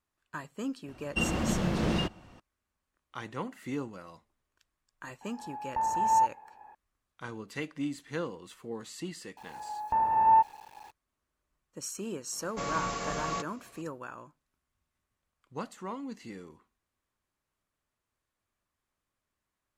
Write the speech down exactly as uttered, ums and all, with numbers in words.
I think you get seasick. I don't feel well. I think you get seasick. I will take these pills for seasickness. The sea is so rough that I don't feel well. What's wrong with you?